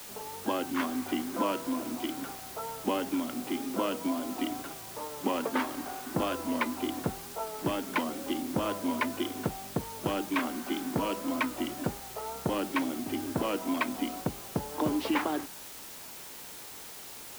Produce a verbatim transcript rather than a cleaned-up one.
Bad man thing, bad man thing, bad man thing, bad man thing, bad man, bad man thing, bad man thing, bad man thing, bad man thing, bad man thing, bad man thing, bad man thing. Come she bad.